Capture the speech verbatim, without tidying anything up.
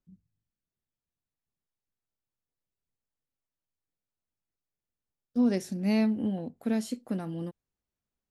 そうですね。もうクラシックなもの